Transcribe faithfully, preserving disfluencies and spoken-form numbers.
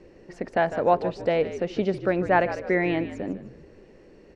success at Walters State. So she just brings that experience and